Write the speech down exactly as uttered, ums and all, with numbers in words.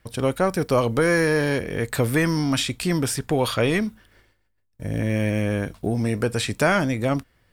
שלא הכרתי אותו, הרבה קווים משיקים בסיפור החיים. הוא מבית השיטה, אני גם